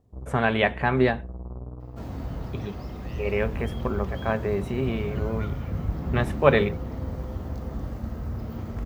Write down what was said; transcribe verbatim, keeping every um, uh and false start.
Personalidad cambia y creo que es por lo que acabas de decir. Uy, no es por el